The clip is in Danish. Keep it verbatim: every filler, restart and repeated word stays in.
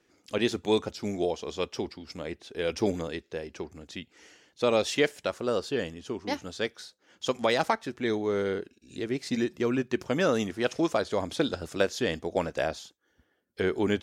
Og det er så både Cartoon Wars og så to tusind og et, eller to hundrede og et der i to tusind og ti. Så er der Chef, der forlader serien i to tusind og seks, ja. som, hvor jeg faktisk blev, øh, jeg vil ikke sige lidt, jeg var lidt deprimeret egentlig, for jeg troede faktisk, det var ham selv, der havde forladt serien på grund af deres øh, onde